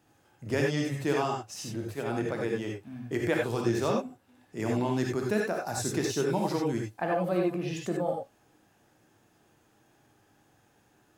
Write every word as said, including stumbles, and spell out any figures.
gagner du terrain si le terrain n'est pas gagné et perdre des hommes. Et on en est peut-être à, à ce questionnement aujourd'hui. Alors on va évoquer justement